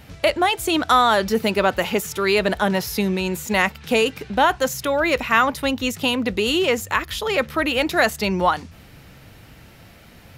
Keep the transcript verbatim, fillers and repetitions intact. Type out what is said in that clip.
It might seem odd to think about the history of an unassuming snack cake, but the story of how Twinkies came to be is actually a pretty interesting one.